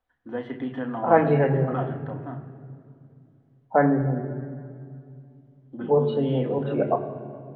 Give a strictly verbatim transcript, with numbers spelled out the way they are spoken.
वैसे टीचर ना हाँ जी हाँ जी पढ़ा सकता हूँ ना। हाँ जी हाँ जी बहुत सही है बहुत सही।